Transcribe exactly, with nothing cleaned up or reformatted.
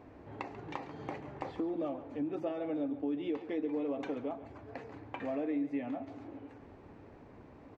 Shoe എന്നാണ് എന്ത് സാധനം വേണം നമുക്ക് പൊരിയൊക്കെ ഇതുപോലെ വറുത്തെടുക്കാം. വളരെ ഈസിയാണ്.